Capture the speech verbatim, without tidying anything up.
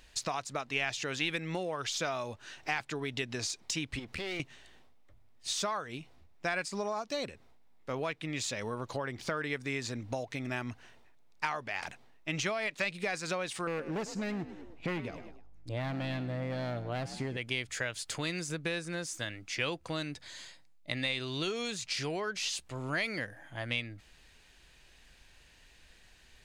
thoughts about the Astros, even more so after we did this T P P. Sorry that it's a little outdated, but what can you say? We're recording thirty of these and bulking them. Our bad. Enjoy it. Thank you guys as always for listening. Here you go. Yeah, man. They uh, last year they gave Trev's Twins the business, then Jokeland, and they lose George Springer. I mean,